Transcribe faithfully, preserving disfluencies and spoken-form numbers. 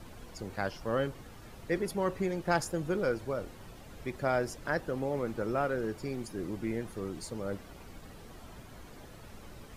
some cash for him. Maybe it's more appealing to Aston Villa as well, because at the moment a lot of the teams that will be in for someone like